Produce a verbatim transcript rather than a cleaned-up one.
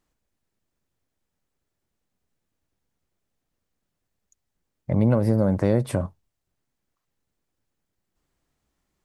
En mil novecientos noventa y ocho.